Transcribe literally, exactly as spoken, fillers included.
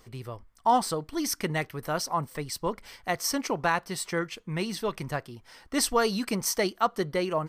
Devo. Also, please connect with us on Facebook at Central Baptist Church, Maysville, Kentucky. This way you can stay up to date on